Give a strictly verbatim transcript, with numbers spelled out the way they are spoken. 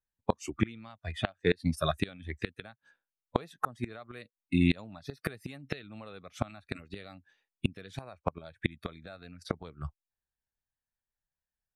por su clima, paisajes, instalaciones, etcétera, o es considerable y aún más, es creciente el número de personas que nos llegan interesadas por la espiritualidad de nuestro pueblo?